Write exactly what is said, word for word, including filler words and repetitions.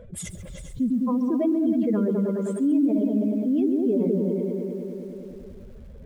He's also been featured on C N N, E S P N,